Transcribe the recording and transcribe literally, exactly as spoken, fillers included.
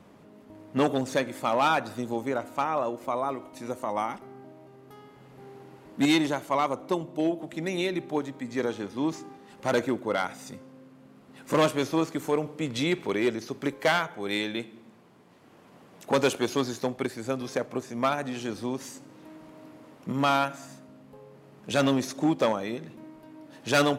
não consegue falar, desenvolver a fala ou falar o que precisa falar. E ele já falava tão pouco que nem ele pôde pedir a Jesus para que o curasse. Foram as pessoas que foram pedir por ele, suplicar por ele. Quantas pessoas estão precisando se aproximar de Jesus, mas já não escutam a ele, já não